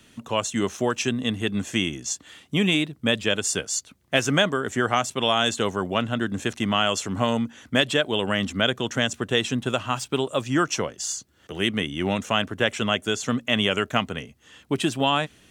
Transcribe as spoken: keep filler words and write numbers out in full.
Costs you a fortune in hidden fees. You need MedJet Assist. As a member, if you're hospitalized over one hundred fifty miles from home, MedJet will arrange medical transportation to the hospital of your choice. Believe me, you won't find protection like this from any other company, which is why